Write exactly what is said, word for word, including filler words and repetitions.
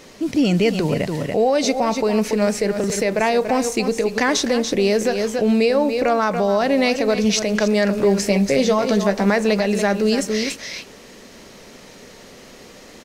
Empreendedora. Hoje, com apoio no financeiro pelo Sebrae, eu consigo ter o caixa da empresa, o meu Prolabore, né, que agora a gente está encaminhando para o C N P J, onde vai estar mais legalizado isso.